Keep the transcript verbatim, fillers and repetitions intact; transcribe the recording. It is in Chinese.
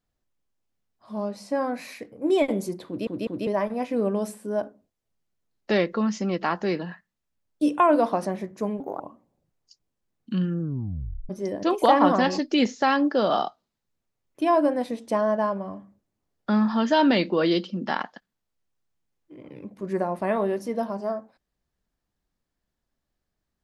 好像是面积土地土地土地，答案应该是俄罗斯。对，恭喜你答对了。第二个好像是中国，嗯，我记得第中国好像三个好像是第三个。第二个那是加拿大吗？嗯，好像美国也挺大的。嗯，不知道，反正我就记得好像